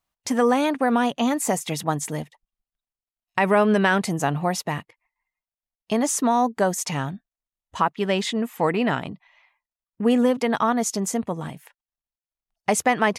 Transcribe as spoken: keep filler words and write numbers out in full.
to the land where my ancestors once lived. I roamed the mountains on horseback. In a small ghost town, population forty-nine, we lived an honest and simple life. I spent my